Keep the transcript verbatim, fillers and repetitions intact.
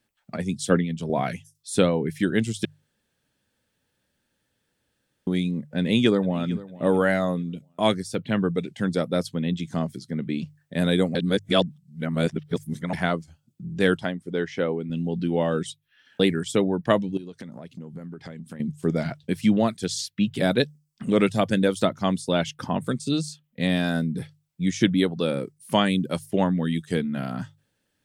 I think starting in July. So if you're interested in doing an Angular one around August, September, but it turns out that's when NGConf is going to be. And I don't admit the is going to have their time for their show, and then we'll do ours later. So we're probably looking at like November timeframe for that. If you want to speak at it, go to topendevs.com slash conferences, and you should be able to find a form where you can uh,